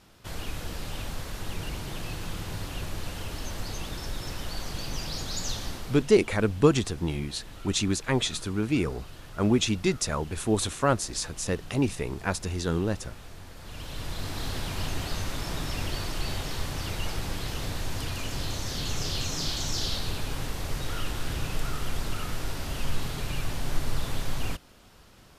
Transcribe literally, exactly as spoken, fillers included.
But Dick had a budget of news which he was anxious to reveal, and which he did tell before Sir Francis had said anything as to his own letter.